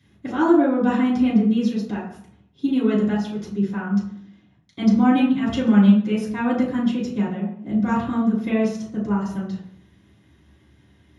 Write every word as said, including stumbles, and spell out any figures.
If Oliver were behindhand in these respects, he knew where the best were to be found, and morning after morning they scoured the country together, and brought home the fairest that blossomed.